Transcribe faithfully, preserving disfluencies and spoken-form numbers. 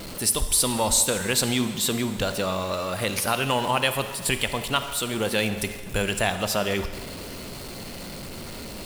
stopp som var större som gjorde, som gjorde att jag helst hade, någon, hade jag fått trycka på en knapp som gjorde att jag inte behövde tävla så hade jag gjort